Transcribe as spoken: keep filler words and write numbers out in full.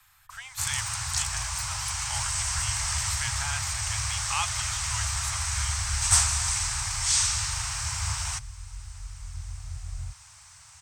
Cream Saver contains an instance orange cream, which is fantastic and the obvious choice for something.